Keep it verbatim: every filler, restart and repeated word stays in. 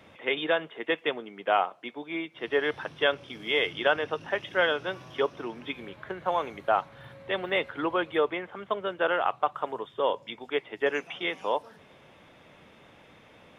대이란 제재 때문입니다. 미국이 제재를 받지 않기 위해 이란에서 탈출하려는 기업들의 움직임이 큰 상황입니다. 때문에 글로벌 기업인 삼성전자를 압박함으로써 미국의 제재를 피해서